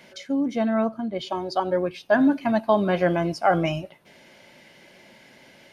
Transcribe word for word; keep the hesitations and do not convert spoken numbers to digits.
Two general conditions under which thermochemical measurements are made.